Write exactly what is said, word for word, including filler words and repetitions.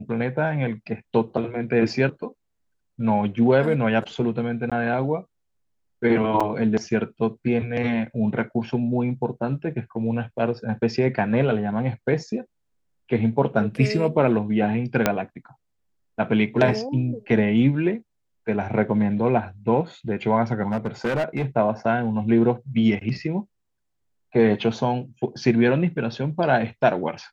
un planeta en el que es totalmente desierto, no llueve, no hay absolutamente nada de agua, pero el desierto tiene un recurso muy importante que es como una, espa- una especie de canela, le llaman especia, que es Ok. importantísima para los viajes intergalácticos. La película es Oh, increíble, te las recomiendo las dos, de hecho van a sacar una tercera y está basada en unos libros viejísimos que de hecho son, fu- sirvieron de inspiración para Star Wars.